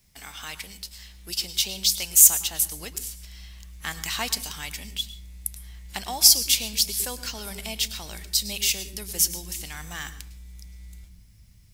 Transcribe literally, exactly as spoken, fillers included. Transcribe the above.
in our hydrant, we can change things such as the width and the height of the hydrant, and also change the fill color and edge color to make sure that they're visible within our map.